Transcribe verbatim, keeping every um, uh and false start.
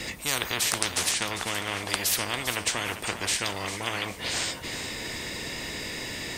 He had an issue with the shell going on these, so I'm going to try to put the shell on mine.